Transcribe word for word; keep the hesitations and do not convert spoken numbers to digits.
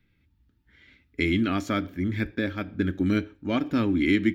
එයින් ආසාදිතින් හැත්තෑ හත් දෙනෙකුම වාර්තා වූයේ